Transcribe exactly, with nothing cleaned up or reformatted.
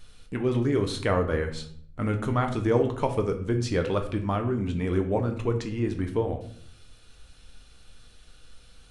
It was Leo Scarabaeus, and had come out of the old coffer that Vincy had left in my rooms nearly one and twenty years before.